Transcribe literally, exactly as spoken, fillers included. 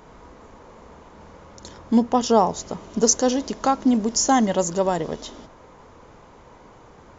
ну пожалуйста да скажите как нибудь сами разговаривать